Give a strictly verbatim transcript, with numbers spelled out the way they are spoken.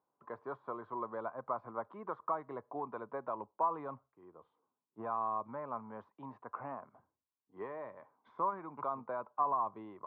Jos se oli sulle vielä epäselvä. Kiitos kaikille kuuntelijoille. Teitä on ollut paljon. Kiitos. Ja meillä on myös Instagram. Jee. Yeah. Soihdunkantajat alaviiva.